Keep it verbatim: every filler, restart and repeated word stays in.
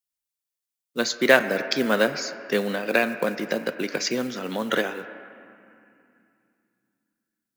L'aspirat d'Arquimedes té una gran quantitat d'aplicacions al món real.